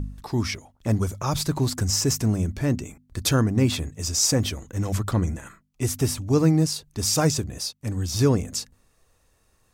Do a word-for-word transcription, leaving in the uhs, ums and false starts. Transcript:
crucial. And with obstacles consistently impending, determination is essential in overcoming them. It's this willingness, decisiveness, and resilience